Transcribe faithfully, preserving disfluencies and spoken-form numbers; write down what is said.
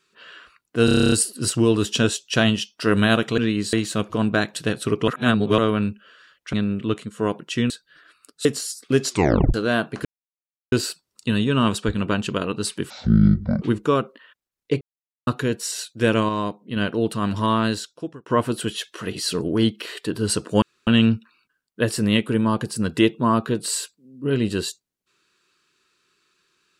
This this world has just changed dramatically. So I've gone back to that sort of go and and looking for opportunities. So let's let's start to that, because you know you and I have spoken a bunch about this before. We've got markets that are you know at all time highs, corporate profits which are pretty sort of weak to disappointing. That's in the equity markets, in the debt markets, really just